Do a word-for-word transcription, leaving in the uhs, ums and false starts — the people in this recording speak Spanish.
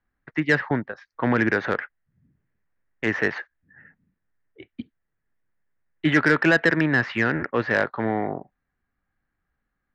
Pastillas juntas, como el grosor, es eso. Y, y yo creo que la terminación, o sea, como